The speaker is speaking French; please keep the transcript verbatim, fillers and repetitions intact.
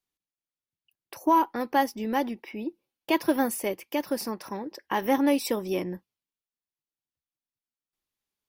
trois impasse du Mas du Puy, quatre-vingt-sept, quatre cent trente à Verneuil-sur-Vienne